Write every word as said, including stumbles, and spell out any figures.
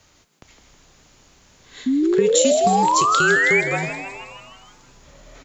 включить мультики ютуба